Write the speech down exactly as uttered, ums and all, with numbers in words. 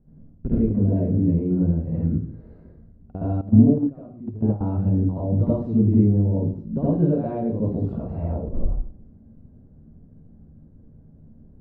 prikken blijven nemen en uh, mondkapjes dragen en al dat soort dingen, want dat is uiteindelijk wat ons gaat helpen.